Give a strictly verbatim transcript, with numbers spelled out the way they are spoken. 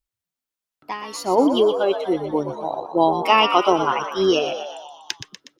大嫂要去屯門河旺街嗰度買啲嘢